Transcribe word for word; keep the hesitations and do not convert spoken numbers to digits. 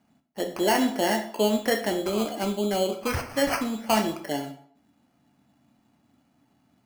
Atlanta compta també amb una orquestra simfònica.